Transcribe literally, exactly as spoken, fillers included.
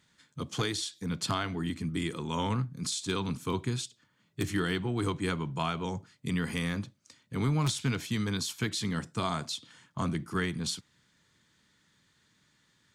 a place in a time where you can be alone and still and focused. If you're able, we hope you have a Bible in your hand. And we want to spend a few minutes fixing our thoughts on the greatness of